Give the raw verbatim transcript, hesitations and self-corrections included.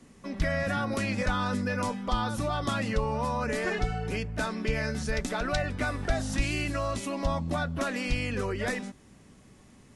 Que era muy grande no pasó a mayores, y también se caló el campesino, sumó cuatro al hilo y hay